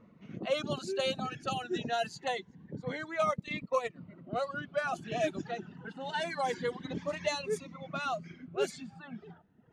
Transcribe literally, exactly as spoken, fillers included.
able to stand on its own in the United States. So here we are at the equator. Wherever we bounce the egg, okay? There's a little A right there. We're going to put it down and see if it will bounce. Let's just see.